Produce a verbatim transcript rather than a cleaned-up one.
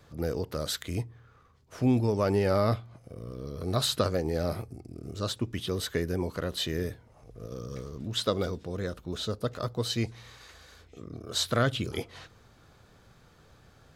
otázky fungovania, nastavenia zastupiteľskej demokracie, ústavného poriadku sa tak ako si strátili.